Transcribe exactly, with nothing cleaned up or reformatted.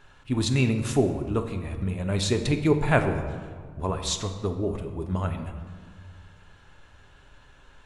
He was leaning forward, looking at me, and I said, "Take your paddle," while I struck the water with mine.